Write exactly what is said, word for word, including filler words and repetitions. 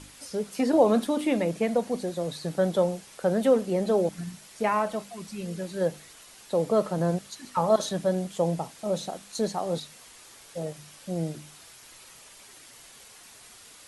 十，其实我们出去每天都不止走十分钟，可能就连着我们家这附近，就是走个可能至少二十分钟吧，二十至少二十。对，嗯。